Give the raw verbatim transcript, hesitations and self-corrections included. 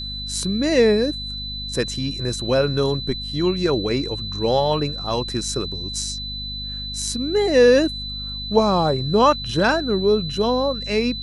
"Smith," said he in his well-known peculiar way of drawling out his syllables. "Smith? Why, not General John A.